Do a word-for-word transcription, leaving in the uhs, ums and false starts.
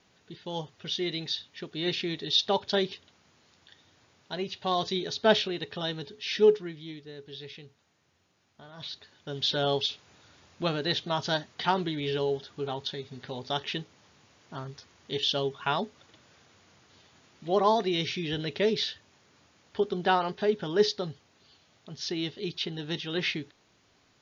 before proceedings should be issued is stocktake, and each party, especially the claimant, should review their position and ask themselves whether this matter can be resolved without taking court action, and if so, how. What are the issues in the case? Put them down on paper, list them, and see if each individual issue